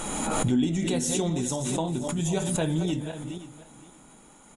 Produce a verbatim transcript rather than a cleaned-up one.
de l'éducation des enfants de plusieurs familles et